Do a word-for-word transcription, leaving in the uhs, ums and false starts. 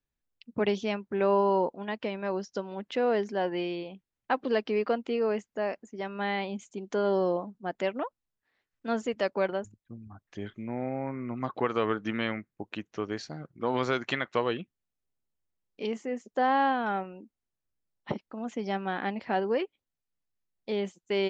Por ejemplo, una que a mí me gustó mucho es la de, ah, pues la que vi contigo, esta se llama Instinto Materno. No sé si te acuerdas. Materno, no me acuerdo. A ver, dime un poquito de esa. No, o sea, ¿quién actuaba ahí? Es esta, mm, ay, ¿cómo se llama? Anne Hathaway.